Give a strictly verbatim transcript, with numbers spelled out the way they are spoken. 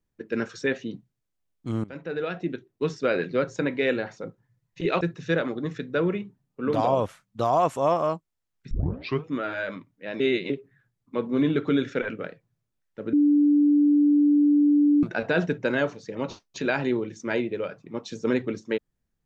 بالتنافسيه فيه. امم فانت دلوقتي بتبص بقى دلوقتي السنه الجايه اللي هيحصل في اه ست فرق موجودين في الدوري كلهم ضعاف. ضعاف ضعاف اه اه شوط ما يعني ايه ايه مضمونين لكل الفرق الباقيه. طب قتلت التنافس، يعني ماتش الاهلي والاسماعيلي دلوقتي، ماتش الزمالك والاسماعيلي